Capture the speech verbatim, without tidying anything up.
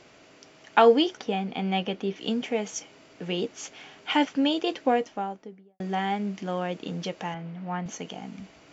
A weak yen and negative interest rates have made it worthwhile to be a landlord in Japan once again.